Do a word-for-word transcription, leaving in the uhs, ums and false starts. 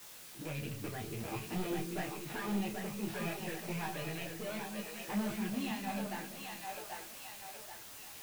waiting for like, you know, I know it's like time and expecting for that to happen, and I feel like, I know for me, I know that